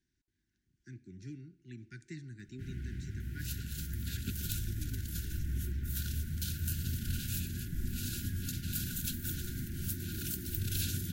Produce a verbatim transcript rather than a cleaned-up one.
En conjunt, l'impacte és negatiu d'intensitat baixa, encara que positiu en els